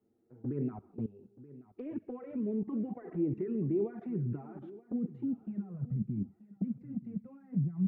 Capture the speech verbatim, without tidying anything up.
থাকবেন আপনি। এরপরে মন্তব্য পাঠিয়েছেন দেবাশিস দাস, কোচি, কেরালা থেকে। লিখছেন চেতনায়